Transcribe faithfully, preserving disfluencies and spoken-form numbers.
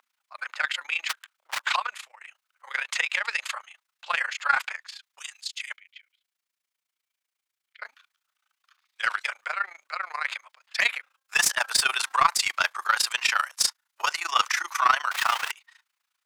Uh, Texter means we're coming for you. We're going to take everything from you. Players, draft picks, wins, championships. Okay? Never done better, better than what I came up with. Take it. This episode is brought to you by Progressive Insurance. Whether you love true crime or comedy,